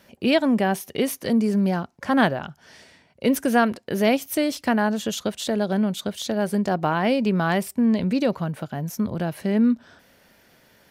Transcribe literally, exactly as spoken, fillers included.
Ehrengast ist in diesem Jahr Kanada. Insgesamt sechzig kanadische Schriftstellerinnen und Schriftsteller sind dabei, die meisten in Videokonferenzen oder Filmen.